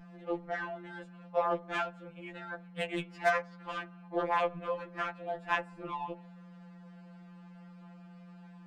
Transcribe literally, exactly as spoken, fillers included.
Little browners are about to either any tax cut or have no impact on our taxes at all.